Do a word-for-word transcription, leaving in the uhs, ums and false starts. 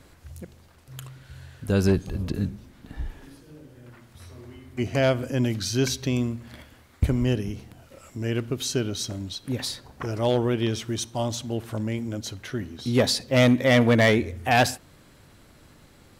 Yep. Does it? D we have an existing committee made up of citizens. Yes. That already is responsible for maintenance of trees. Yes, and and when I asked